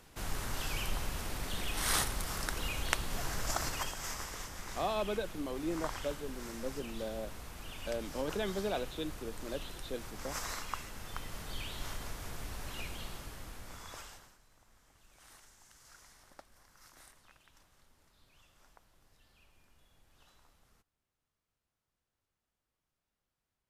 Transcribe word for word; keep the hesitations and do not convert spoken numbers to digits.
اه بدأ في المقاولين، راح بازل من بازل آه آه هو طلع من بازل على تشيلسي بس ما لعبش في تشيلسي صح؟